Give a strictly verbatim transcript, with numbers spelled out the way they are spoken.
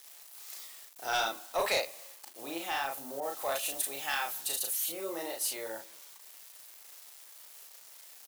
Um, okay, we have more questions. We have just a few minutes here.